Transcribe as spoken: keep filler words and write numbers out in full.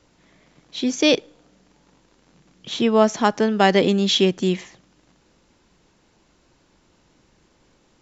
she said she was heartened by the initiative